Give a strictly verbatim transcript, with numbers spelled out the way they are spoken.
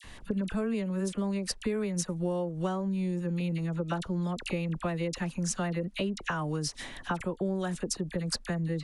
But Napoleon, with his long experience of war, well knew the meaning of a battle not gained by the attacking side in eight hours after all efforts had been expended.